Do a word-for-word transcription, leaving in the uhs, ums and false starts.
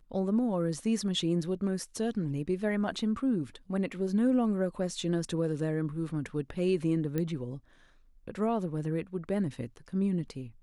all the more as these machines would most certainly be very much improved when it was no longer a question as to whether their improvement would pay the individual, but rather whether it would benefit the community.